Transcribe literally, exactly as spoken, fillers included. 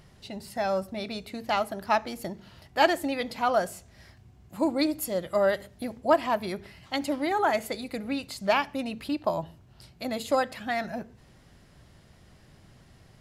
sells maybe two thousand copies, and that doesn't even tell us who reads it or you know, what have you. And to realize that you could reach that many people in a short time,